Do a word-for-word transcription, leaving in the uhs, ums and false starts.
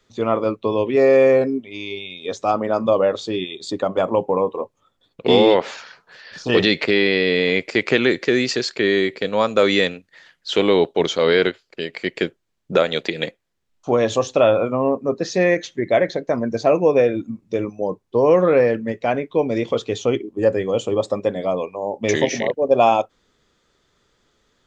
funcionar del todo bien y estaba mirando a ver si, si cambiarlo por otro. Y Uf. sí, Oye, ¿y ¿qué, qué, qué, le- qué dices que, que no anda bien? Solo por saber qué, qué, qué daño tiene. pues ostras, no, no te sé explicar exactamente. Es algo del, del motor. El mecánico me dijo, es que soy, ya te digo, eh, soy bastante negado, ¿no? Me Sí, dijo como sí. algo de la